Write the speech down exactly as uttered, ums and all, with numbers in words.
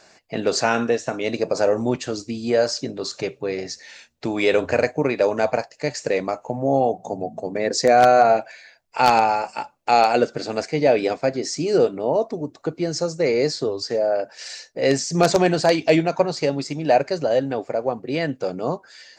en los Andes también y que pasaron muchos días y en los que pues tuvieron que recurrir a una práctica extrema como, como comerse a, a, a- a- a las personas que ya habían fallecido, ¿no? ¿Tú, tú qué piensas de eso? O sea, es más o menos, hay, hay una conocida muy similar que es la del náufrago hambriento, ¿no?